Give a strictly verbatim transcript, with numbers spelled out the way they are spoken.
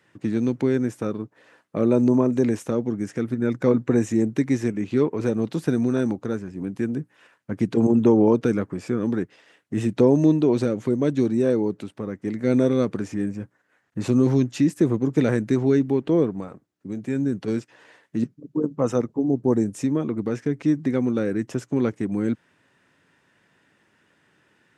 porque ellos no pueden estar hablando mal del Estado, porque es que al fin y al cabo el presidente que se eligió, o sea, nosotros tenemos una democracia, ¿sí me entiende? Aquí todo el mundo vota y la cuestión, hombre, y si todo el mundo, o sea, fue mayoría de votos para que él ganara la presidencia, eso no fue un chiste, fue porque la gente fue y votó, hermano, ¿sí me entiende? Entonces, ellos no pueden pasar como por encima, lo que pasa es que aquí, digamos, la derecha es como la que mueve el